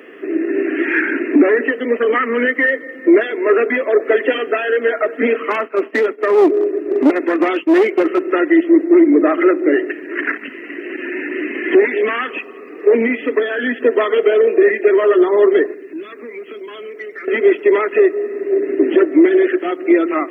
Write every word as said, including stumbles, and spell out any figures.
दहेशत मुसलमान होने के मैं मजहबी और कल्चरल दायरे में अपनी खास हस्ती रखता हूँ। मैं बर्दाश्त नहीं कर सकता कि इसमें कोई मुदाखलत करे। तेईस मार्च उन्नीस सौ बयालीस को बाबा बैरून देही दरवाजा लाहौर में लाखों मुसलमानों के अजीब इज्तिमा से जब मैंने खिताब किया था,